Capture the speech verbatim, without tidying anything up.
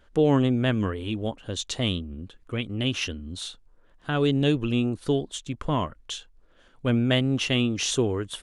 borne in memory what has tamed great nations, how ennobling thoughts depart, when men change swords